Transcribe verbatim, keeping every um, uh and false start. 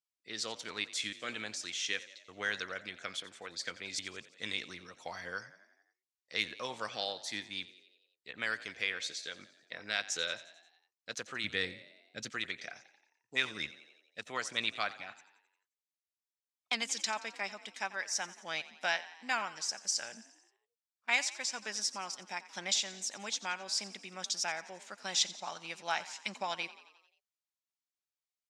is ultimately to fundamentally shift where the revenue comes from for these companies. You would innately require an overhaul to the American payer system, and that's a that's a pretty big that's a pretty big task. It's worth many podcasts. And it's a topic I hope to cover at some point, but not on this episode. I asked Chris how business models impact clinicians and which models seem to be most desirable for clinician quality of life and quality